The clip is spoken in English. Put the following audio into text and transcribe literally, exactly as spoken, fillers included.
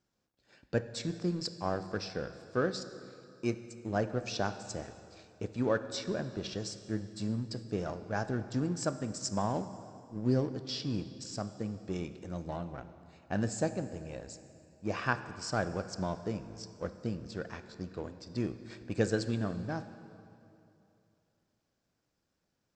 But two things are for sure. First, it's like Rav Shach said, if you are too ambitious, you're doomed to fail. Rather, doing something small will achieve something big in the long run. And the second thing is, you have to decide what small things or things you're actually going to do. Because as we know, nothing